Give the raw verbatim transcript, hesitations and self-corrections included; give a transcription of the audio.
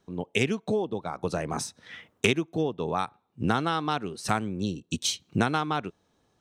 の L コードがございます。L コードはななまるさんにいち、ななまる